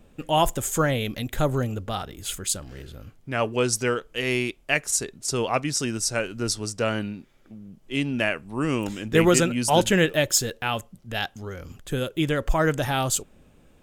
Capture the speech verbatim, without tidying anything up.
off the frame and covering the bodies for some reason. Now, was there a exit? So obviously this ha- this was done in that room, and there was an alternate the... exit out that room to either a part of the house